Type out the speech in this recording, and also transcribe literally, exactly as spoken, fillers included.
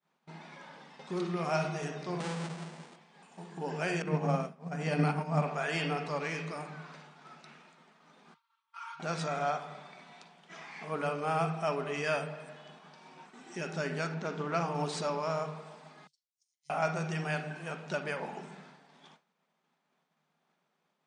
كل هذه الطرق وغيرها وهي نحو أربعين طريقة أحدثها علماء أولياء يتجدد لهم الثواب عدد ما يتبعهم.